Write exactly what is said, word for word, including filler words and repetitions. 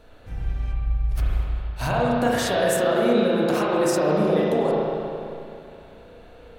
هل تخشى إسرائيل من تحول السعودية لقوة